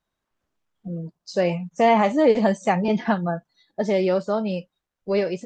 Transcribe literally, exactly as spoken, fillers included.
嗯，所以现在还是很想念他们，而且有时候你，我有一次